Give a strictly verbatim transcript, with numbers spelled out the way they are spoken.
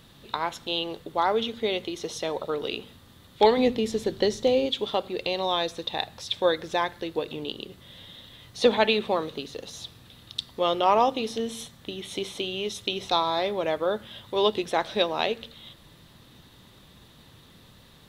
asking, why would you create a thesis so early? Forming a thesis at this stage will help you analyze the text for exactly what you need. So how do you form a thesis? Well, not all theses, theses, thesi, whatever, will look exactly alike.